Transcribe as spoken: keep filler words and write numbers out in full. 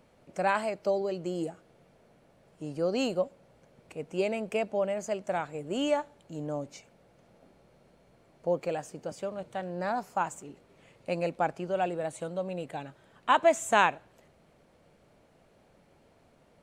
traje todo el día. Y yo digo que tienen que ponerse el traje día y noche, porque la situación no está nada fácil en el Partido de la Liberación Dominicana, a pesar